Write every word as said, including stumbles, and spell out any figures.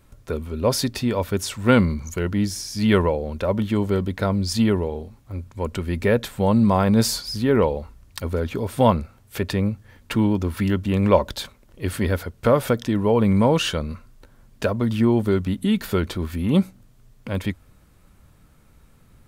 The velocity of its rim will be zero. W will become zero. And what do we get? one minus zero, a value of one, fitting to the wheel being locked. If we have a perfectly rolling motion, W will be equal to V, and we